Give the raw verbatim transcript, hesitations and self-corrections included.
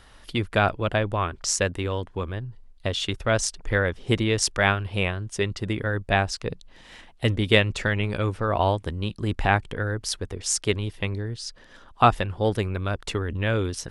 "You've got what I want," said the old woman, as she thrust a pair of hideous brown hands into the herb basket and began turning over all the neatly packed herbs with her skinny fingers, often holding them up to her nose